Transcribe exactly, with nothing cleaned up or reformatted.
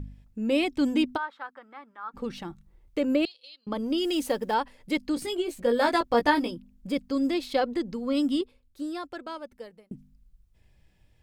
में तुं'दी भाशा कन्नै नाखुश आं ते में एह् मन्नी निं सकदा जे तुसें गी इस गल्ला दा पता नेईं जे तुं'दे शब्द दुएं गी कि'यां प्रभावत करदे न।